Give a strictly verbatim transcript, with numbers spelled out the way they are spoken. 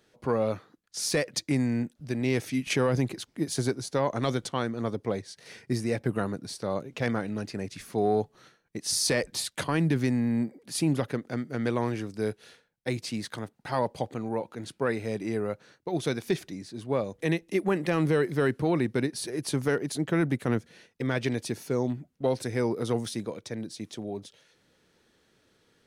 opera set in the near future. I think it's, it says at the start, another time, another place is the epigram at the start. It came out in nineteen eighty-four. It's set kind of in, it seems like a, a, a melange of the eighties kind of power pop and rock and spray-haired era, but also the fifties as well. And it, it went down very, very poorly, but it's it's a very it's incredibly kind of imaginative film. Walter Hill has obviously got a tendency towards